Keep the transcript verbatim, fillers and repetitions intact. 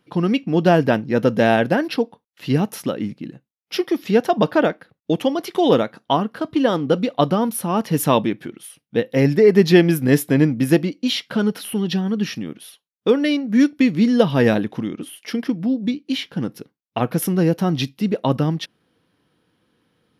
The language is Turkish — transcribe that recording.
ekonomik modelden ya da değerden çok fiyatla ilgili. Çünkü fiyata bakarak otomatik olarak arka planda bir adam saat hesabı yapıyoruz ve elde edeceğimiz nesnenin bize bir iş kanıtı sunacağını düşünüyoruz. Örneğin büyük bir villa hayali kuruyoruz çünkü bu bir iş kanıtı. Arkasında yatan ciddi bir adam